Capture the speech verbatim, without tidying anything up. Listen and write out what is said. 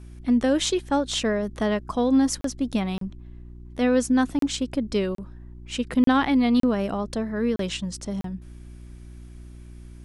And though she felt sure that a coldness was beginning, there was nothing she could do. She could not in any way alter her relations to him.